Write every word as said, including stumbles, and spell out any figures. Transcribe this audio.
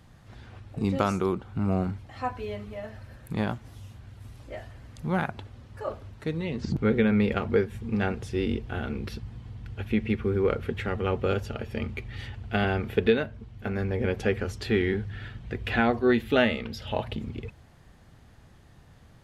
You bundled warm. Happy in here. Yeah. Yeah. Rad. Cool. Good news. We're gonna meet up with Nancy and a few people who work for Travel Alberta, I think, um, for dinner, and then they're gonna take us to the Calgary Flames hockey meet.